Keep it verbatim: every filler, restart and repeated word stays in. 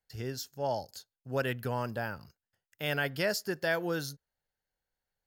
his fault what had gone down. And I guess that that was